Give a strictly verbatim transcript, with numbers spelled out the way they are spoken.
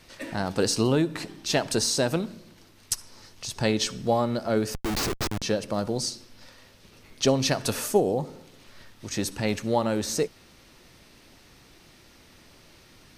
Uh, but it's Luke chapter seven, which is page one oh three six in Church Bibles. John chapter four, which is page one oh six.